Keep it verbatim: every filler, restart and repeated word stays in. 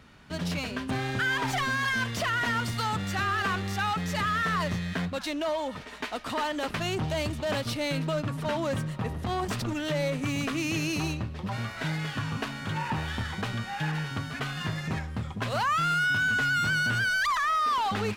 The chain. I'm tired, I'm tired, I'm so tired, I'm so tired. But you know, according to faith, things better change, boy, before it's, before it's too late. Oh, we